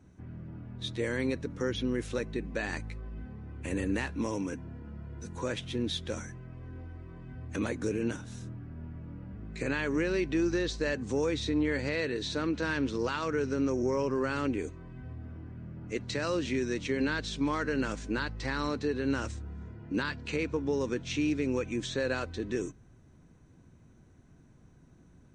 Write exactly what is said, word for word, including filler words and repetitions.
staring at the person reflected back. And in that moment, the questions start. Am I good enough? Can I really do this? That voice in your head is sometimes louder than the world around you. It tells you that you're not smart enough, not talented enough, not capable of achieving what you've set out to do.